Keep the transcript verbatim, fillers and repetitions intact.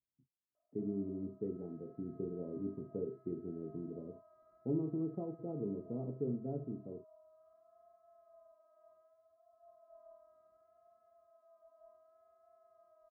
Dediğim gibi Instagram'da, Twitter'da, YouTube'da gezinirdim biraz. Ondan sonra kalkardım mesela, atıyorum dersimi çalıştım.